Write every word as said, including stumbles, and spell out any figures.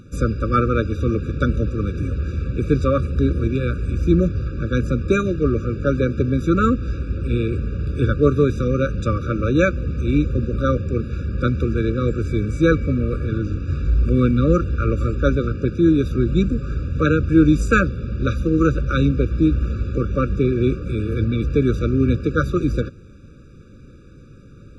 Santa Bárbara, que son los que están comprometidos. Este es el trabajo que hoy día hicimos acá en Santiago con los alcaldes antes mencionados. Eh, el acuerdo es ahora trabajarlo allá y convocados por tanto el delegado presidencial como el gobernador, a los alcaldes respectivos y a su equipo, para priorizar las obras a invertir por parte del eh, Ministerio de Salud en este caso y sacar